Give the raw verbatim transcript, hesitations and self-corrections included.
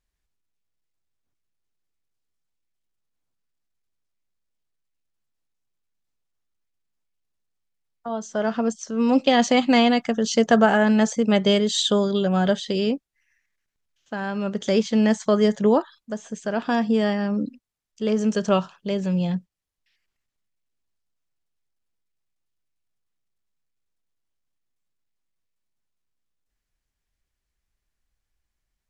اه الصراحة، بس ممكن عشان احنا هنا كفي الشتا بقى الناس مدارس شغل ما اعرفش ايه، فما بتلاقيش الناس فاضية تروح. بس الصراحة هي لازم تتراح، لازم يعني.